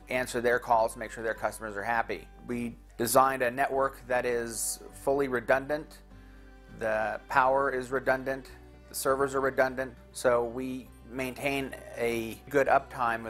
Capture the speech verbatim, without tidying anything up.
answer their calls, make sure their customers are happy. We designed a network that is fully redundant. The power is redundant. The servers are redundant. So we maintain a good uptime